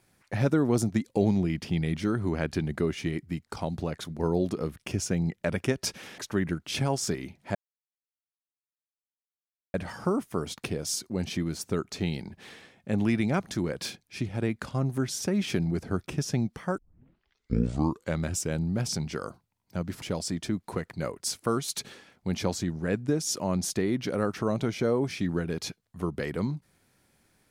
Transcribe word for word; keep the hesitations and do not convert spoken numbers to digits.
Heather wasn't the only teenager who had to negotiate the complex world of kissing etiquette. Sixth-grader Chelsea had had her first kiss when she was thirteen, and leading up to it, she had a conversation with her kissing partner over M S N Messenger. Now, before Chelsea, two quick notes. First, when Chelsea read this on stage at our Toronto show, she read it verbatim.